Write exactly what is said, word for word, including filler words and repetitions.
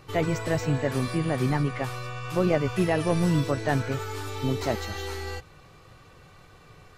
Talles tras interrumpir la dinámica, voy a decir algo muy importante, muchachos.